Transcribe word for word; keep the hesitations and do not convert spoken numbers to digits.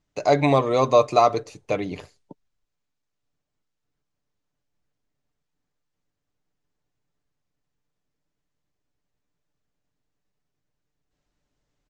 أجمل رياضة اتلعبت في التاريخ.